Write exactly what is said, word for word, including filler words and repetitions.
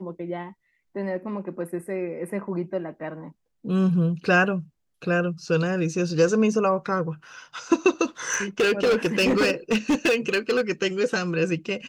como que ya tener como que pues ese, ese juguito de la carne. Uh-huh, claro, claro, suena delicioso. Ya se me hizo la boca agua. Sí, creo que lo que tengo es, creo que lo que tengo es hambre, así que